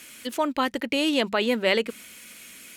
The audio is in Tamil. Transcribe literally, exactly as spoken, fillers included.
செல்போன் பாத்துக்கிட்டே என் பையன் வேலைக்கு